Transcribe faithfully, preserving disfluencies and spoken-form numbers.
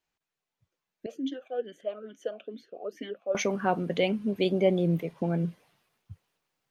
Wissenschaftler des Helmholtz-Zentrums für Außenhirnforschung haben Bedenken wegen der Nebenwirkungen.